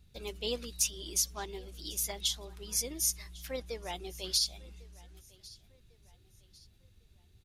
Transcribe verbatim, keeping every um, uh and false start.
Sustainability is one of the essential reasons for the renovation.